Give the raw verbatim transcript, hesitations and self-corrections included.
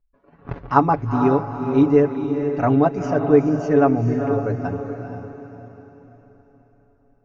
Amak dio Eider traumatizatu egin zela momentu horretan.